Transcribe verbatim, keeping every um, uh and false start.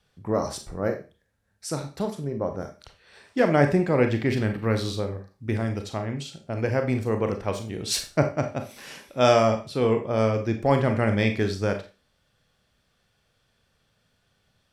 grasp, right? So talk to me about that. Yeah, I mean, I think our education enterprises are behind the times, and they have been for about a thousand years. uh, so uh, the point I'm trying to make is that